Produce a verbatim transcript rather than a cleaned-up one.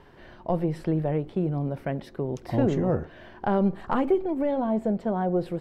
obviously very keen on the French school too. Oh, sure. Um, I didn't realize until I was